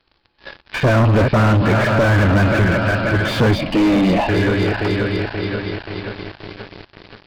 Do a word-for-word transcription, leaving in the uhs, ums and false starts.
Found the band experimenting with so deep.